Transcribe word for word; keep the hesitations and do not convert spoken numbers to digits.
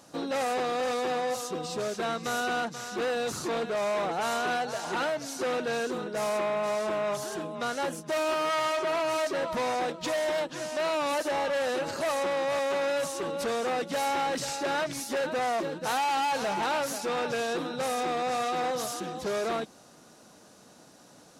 شدم به خدا الحمدلله. من از دامان پاک مادر خود تو را گشتم گدا الحمدلله. تو را